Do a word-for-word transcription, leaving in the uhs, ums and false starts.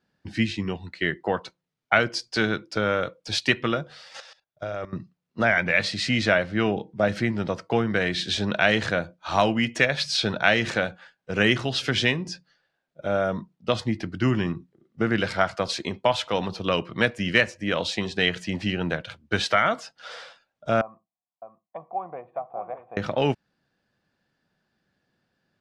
visie nog een keer kort uit te, te, te stippelen. Um, nou ja, de S E C zei van, joh, wij vinden dat Coinbase zijn eigen Howey-test, zijn eigen regels verzint. Um, dat is niet de bedoeling. We willen graag dat ze in pas komen te lopen met die wet die al sinds negentien vierendertig bestaat. Um, en Coinbase staat daar recht tegenover.